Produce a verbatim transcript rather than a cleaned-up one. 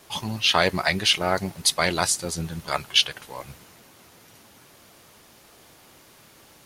Scheiben eingeschlagen und zwei Laster sind in Brand gesteckt worden.